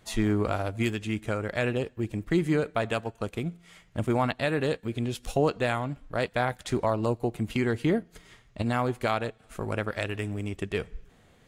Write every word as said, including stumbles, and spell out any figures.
to uh, view the G code or edit it, we can preview it by double clicking. And if we want to edit it, we can just pull it down right back to our local computer here. And now we've got it for whatever editing we need to do.